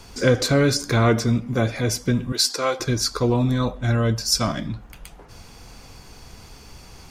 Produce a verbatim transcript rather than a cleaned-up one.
A terraced garden that has been restored to its colonial era design.